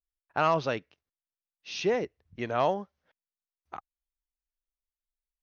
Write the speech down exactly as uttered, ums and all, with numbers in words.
And I was like, shit, you know?